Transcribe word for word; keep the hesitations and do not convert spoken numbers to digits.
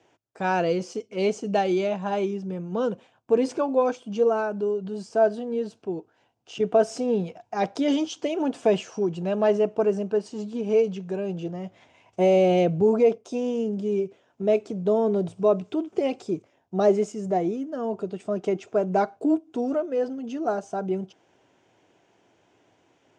Cara, esse esse daí é raiz mesmo. Mano, por isso que eu gosto de lá do dos Estados Unidos, pô. Tipo assim, aqui a gente tem muito fast food, né? Mas é, por exemplo, esses de rede grande, né? É, Burger King, McDonald's, Bob, tudo tem aqui. Mas esses daí, não, o que eu tô te falando que é tipo, é da cultura mesmo de lá, sabe?